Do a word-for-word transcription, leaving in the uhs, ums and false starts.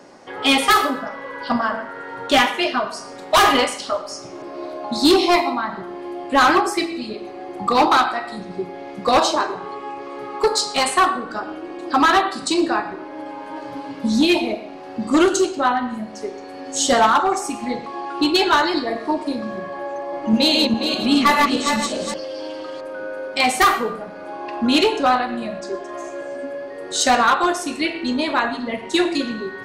ऐसा होगा हमारा कैफे हाउस और रेस्ट हाउस। ये है हमारी प्राणों से प्रिय गौ माता के लिए गौशाला। कुछ ऐसा होगा हमारा किचन गार्डन। ये है गुरुजी द्वारा नियंत्रित शराब और सिगरेट पीने वाले लड़कों के लिए मेरे मेरे ऐसा होगा मेरे द्वारा नियंत्रित शराब और सिगरेट पीने वाली लड़कियों के लिए